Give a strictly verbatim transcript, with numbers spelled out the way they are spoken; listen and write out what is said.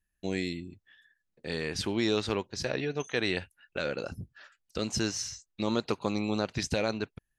muy eh, subidos o lo que sea, yo no quería, la verdad. Entonces, no me tocó ningún artista grande,